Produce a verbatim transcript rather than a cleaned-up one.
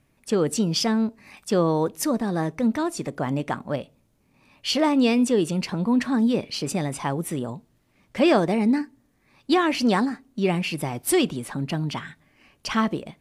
就晋升，就做到了更高级的管理岗位。十来年就已经成功创业，实现了财务自由。可有的人呢，一二十年了，依然是在最底层挣扎，差别